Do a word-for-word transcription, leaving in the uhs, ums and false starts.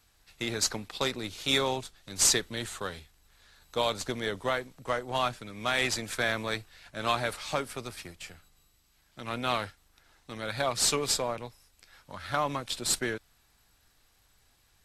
He has completely healed and set me free. God has given me a great, great wife, an amazing family, and I have hope for the future. And I know, no matter how suicidal or how much despair